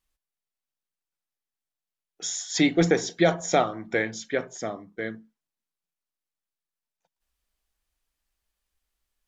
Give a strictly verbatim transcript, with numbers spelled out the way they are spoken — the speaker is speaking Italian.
Sì, questo è spiazzante, spiazzante.